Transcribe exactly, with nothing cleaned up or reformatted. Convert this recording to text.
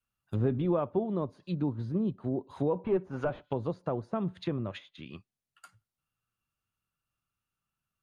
Wybiła północ i duch znikł, chłopiec zaś pozostał sam w ciemności.